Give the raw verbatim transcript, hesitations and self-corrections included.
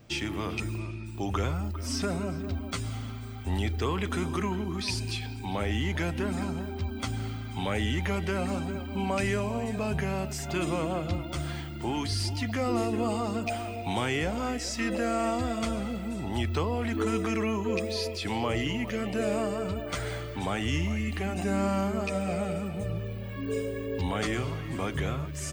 Чего пугаться, не только грусть, мои года, мои года, мое богатство. Пусть голова моя седа, не только грусть, мои года, мои года, мое богатство.